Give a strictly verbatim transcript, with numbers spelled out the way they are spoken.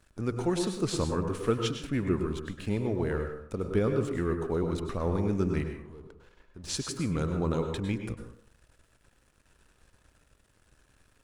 In the course of the summer, the French at Three Rivers became aware that a band of Iroquois was prowling in the neighborhood, and sixty men went out to meet them.